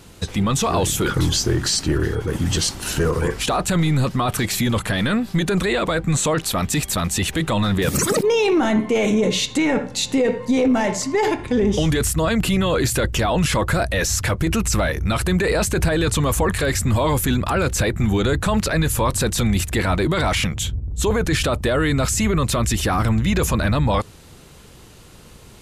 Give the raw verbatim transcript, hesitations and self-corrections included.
die man so ausfüllt. Starttermin hat Matrix vier noch keinen. Mit den Dreharbeiten soll zwanzig zwanzig begonnen werden. Niemand, der hier stirbt, stirbt jemals wirklich. Und jetzt neu im Kino ist der Clown Schocker S Kapitel zwei. Nachdem der erste Teil ja zum erfolgreichsten Horrorfilm aller Zeiten wurde, kommt eine Fortsetzung nicht gerade überraschend. So wird die Stadt Derry nach siebenundzwanzig Jahren wieder von einer Mord